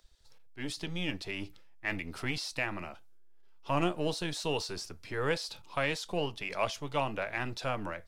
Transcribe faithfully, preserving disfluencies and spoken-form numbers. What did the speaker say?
boost immunity, and increase stamina. Hana also sources the purest, highest quality ashwagandha and turmeric,